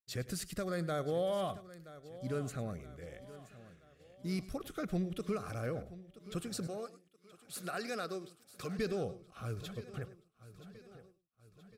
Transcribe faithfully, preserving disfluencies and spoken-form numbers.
제트스키 타고 다닌다고 이런 상황인데 이 포르투갈 본국도 그걸 알아요. 저쪽에서 뭐 난리가 나도 덤벼도 아유 저거 그냥